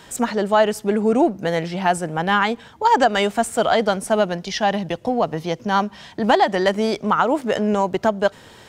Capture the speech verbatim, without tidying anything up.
يسمح للفيروس بالهروب من الجهاز المناعي، وهذا ما يفسر أيضا سبب انتشاره بقوة بفيتنام، البلد الذي معروف بأنه بيطبق